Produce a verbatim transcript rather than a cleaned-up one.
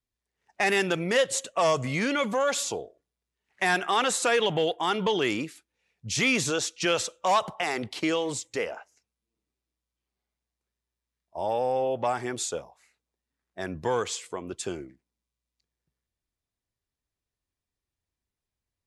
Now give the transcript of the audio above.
And in the midst of universal and unassailable unbelief, Jesus just up and kills death all by himself and bursts from the tomb.